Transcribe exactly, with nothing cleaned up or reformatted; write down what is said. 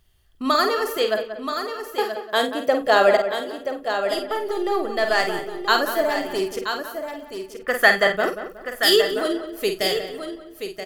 మానవ సేవ మానవ సేవ అంకితం కావడం అంకితం కావడం ఇబ్బందుల్లో ఉన్నవారి అవసరాలు తీర్చే అవసరాలు తీర్చే ఒక సందర్భం ఈద్ ఉల్ ఫితర్.